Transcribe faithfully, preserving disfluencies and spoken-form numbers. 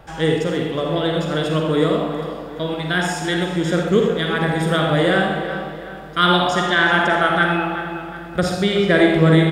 Eh sorry, kelompok Linux area Surabaya, komunitas Linux user group yang ada di Surabaya. Kalau secara catatan resmi dari dua ribu